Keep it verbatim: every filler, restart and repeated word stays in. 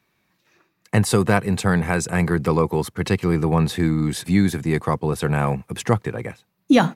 And so that, in turn, has angered the locals, particularly the ones whose views of the Acropolis are now obstructed, I guess. Yeah.